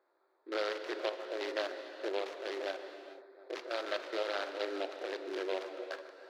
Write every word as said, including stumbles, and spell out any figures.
برای کتاب خریدن، لباس خریدن، مثلا مسیار انواع مختلف لباس